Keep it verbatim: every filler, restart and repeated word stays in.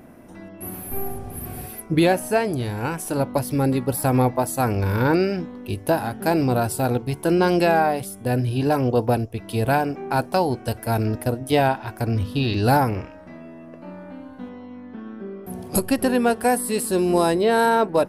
Biasanya selepas mandi bersama pasangan, kita akan merasa lebih tenang guys, dan hilang beban pikiran atau tekanan kerja akan hilang. Oke, terima kasih semuanya buat